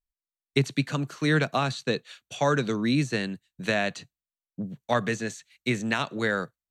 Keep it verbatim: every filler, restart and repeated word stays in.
it's become clear to us that part of the reason that our business is not where